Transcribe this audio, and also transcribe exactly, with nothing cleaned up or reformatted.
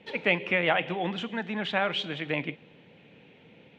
Ik denk, uh, ja, ik doe onderzoek naar dinosaurussen, dus ik denk, ik